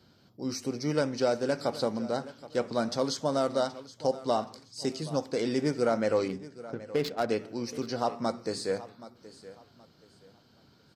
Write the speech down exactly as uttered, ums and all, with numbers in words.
Uyuşturucuyla mücadele kapsamında yapılan çalışmalarda toplam sekiz nokta elli bir gram eroin, kırk beş adet uyuşturucu hap maddesi,